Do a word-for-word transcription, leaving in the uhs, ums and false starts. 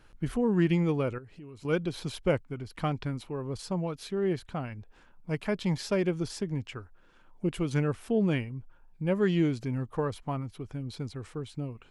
Before reading the letter, he was led to suspect that its contents were of a somewhat serious kind by catching sight of the signature, which was in her full name, never used in her correspondence with him since her first note.